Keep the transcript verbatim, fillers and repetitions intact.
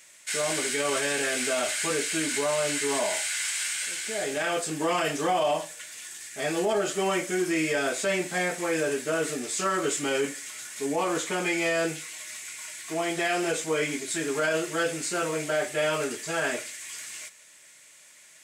So I'm going to go ahead and uh, put it through brine draw. Okay, now it's in brine draw, and the water is going through the uh, same pathway that it does in the service mode. The water is coming in, going down this way. You can see the resin settling back down in the tank.